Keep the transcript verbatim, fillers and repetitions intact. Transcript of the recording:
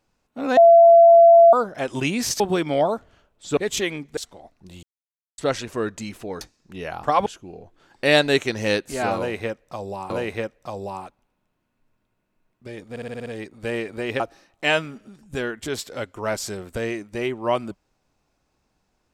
They are at least, probably more. So pitching the school, especially for a D four, yeah, probably school, and they can hit. Yeah, so. they hit a lot. They hit a lot. They they they they, they hit, and they're just aggressive. They they run the.